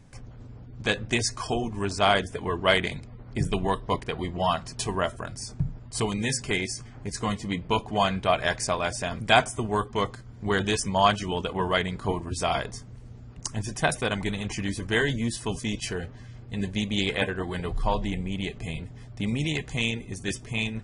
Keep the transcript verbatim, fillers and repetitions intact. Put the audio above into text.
that this code resides that we're writing is the workbook that we want to reference. So in this case, it's going to be book one dot X L S M. That's the workbook where this module that we're writing code resides. And to test that, I'm going to introduce a very useful feature in the V B A editor window called the immediate pane. The immediate pane is this pane